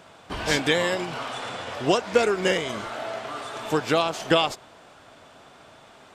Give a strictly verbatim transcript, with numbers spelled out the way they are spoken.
And Dan, what better name for Josh Gosselin?